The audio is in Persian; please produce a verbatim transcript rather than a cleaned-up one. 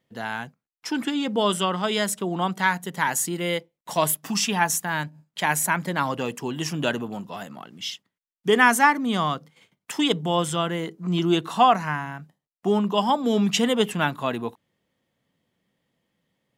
دن، چون توی یه بازارهایی هست که اونام تحت تأثیر کاست پوشی هستن که از سمت نهادهای تولیدشون داره به بنگاه اعمال میشه. به نظر میاد توی بازار نیروی کار هم بنگاه ها ممکنه بتونن کاری بکنن.